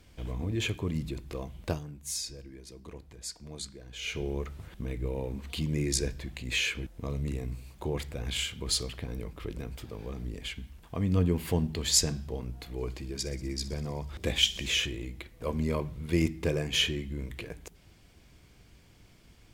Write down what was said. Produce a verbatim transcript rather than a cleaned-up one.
Hogy, és akkor így jött a táncszerű, ez a groteszk mozgássor, meg a kinézetük is, hogy valamilyen kortárs boszorkányok, vagy nem tudom, valami ilyesmi. Ami nagyon fontos szempont volt így az egészben, a testiség, ami a védtelenségünket